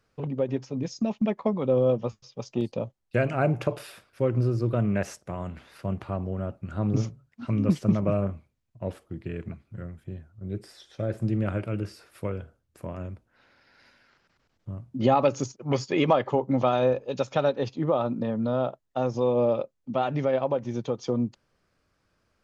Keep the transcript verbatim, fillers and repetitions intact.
Wollen die bei dir zu nisten auf dem Balkon oder was, was geht da? Ja, in einem Topf wollten sie sogar ein Nest bauen vor ein paar Monaten. Haben sie, haben das dann aber aufgegeben irgendwie. Und jetzt scheißen die mir halt alles voll, vor allem. Ja, Ja, aber das ist, musst du eh mal gucken, weil das kann halt echt Überhand nehmen, ne? Also bei Andi war ja auch mal die Situation,